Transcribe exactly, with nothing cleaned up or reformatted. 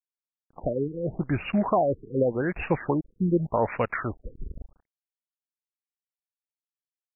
Zahlreiche Besucher aus aller Welt verfolgten den Baufortschritt.